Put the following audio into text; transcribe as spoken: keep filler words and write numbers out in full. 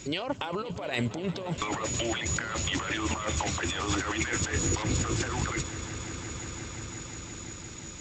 Señor, hablo para En Punto. Obra Pública y varios más compañeros de gabinete. Vamos a hacer un